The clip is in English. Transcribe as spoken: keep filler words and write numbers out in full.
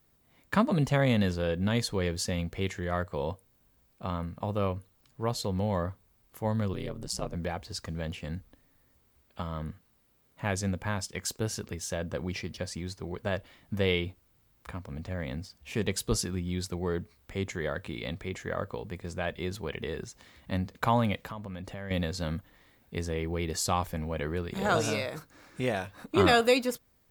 Complementarian is a nice way of saying patriarchal, um, although Russell Moore, formerly of the Southern Baptist Convention, um, has in the past explicitly said that we should just use the word, that they, complementarians, should explicitly use the word patriarchy and patriarchal because that is what it is. And calling it complementarianism is a way to soften what it really is. Hell yeah. Yeah. You uh, know, they just